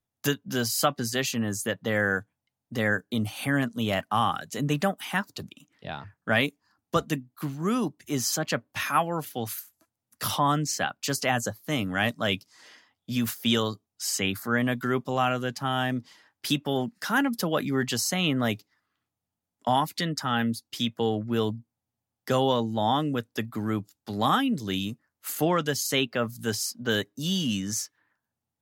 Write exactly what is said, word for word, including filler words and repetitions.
the the supposition is that they're they're inherently at odds, and they don't have to be. Yeah. Right? But the group is such a powerful f- concept just as a thing, right? Like you feel safer in a group a lot of the time. People, kind of to what you were just saying, like oftentimes people will go along with the group blindly for the sake of this, the ease